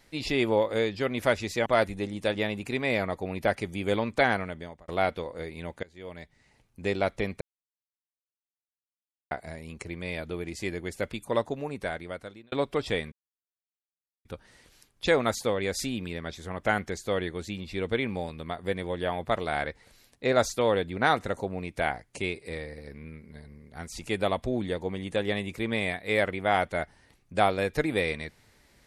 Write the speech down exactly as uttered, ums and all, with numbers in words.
Dicevo, eh, giorni fa ci siamo parlati degli italiani di Crimea, una comunità che vive lontano, ne abbiamo parlato eh, in occasione dell'attentato eh, in Crimea dove risiede questa piccola comunità, arrivata lì nell'Ottocento. C'è una storia simile, ma ci sono tante storie così in giro per il mondo, ma ve ne vogliamo parlare. È la storia di un'altra comunità che, eh, anziché dalla Puglia come gli italiani di Crimea, è arrivata dal Triveneto.